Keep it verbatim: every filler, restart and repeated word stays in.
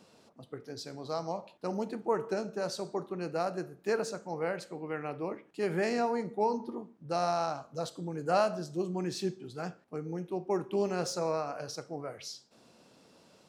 nós pertencemos à AMOC. Então, muito importante essa oportunidade de ter essa conversa com o governador, que venha ao encontro da, das comunidades, dos municípios, né? Foi muito oportuna essa, essa conversa.